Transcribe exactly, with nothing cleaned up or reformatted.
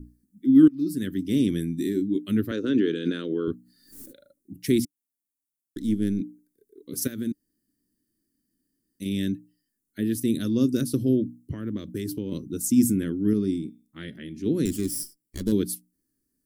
we were losing every game, and it, under five hundred, and now we're uh, chasing even seven. And I just think I love that's the whole part about baseball, the season that really I, I enjoy is just, although it's